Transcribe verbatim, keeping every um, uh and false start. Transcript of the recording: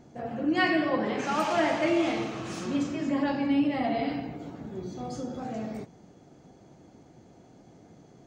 दुनिया के लोग हैं, सौ तो रहते ही हैं, बीस तीस घर अभी नहीं रह रहे हैं, सौ से ऊपर रह रहे हैं।